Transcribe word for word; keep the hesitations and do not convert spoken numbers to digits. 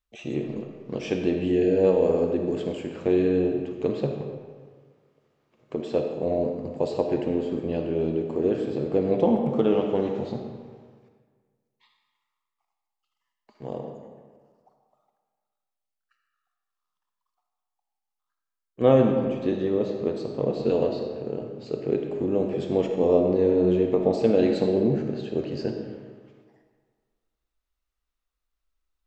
Puis on achète des bières, euh, des boissons sucrées, des trucs comme ça, quoi. Comme ça, on, on pourra se rappeler tous nos souvenirs de, de collège, parce que ça fait quand même longtemps le collège hein, quand on y pense. Hein. Voilà. Ouais, du coup tu t'es dit, ouais, ça peut être sympa, ouais, c'est vrai, ça peut, ça peut être cool. En plus, moi je pourrais ramener, euh, j'y avais pas pensé, mais Alexandre Mou, je sais pas si tu vois qui c'est.